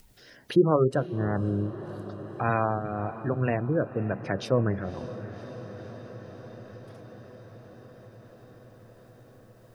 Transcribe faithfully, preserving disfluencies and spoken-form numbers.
พี่พอรู้จักงานอ่าโรงแรมที่แบบเป็นแบบ casual ไหมครับ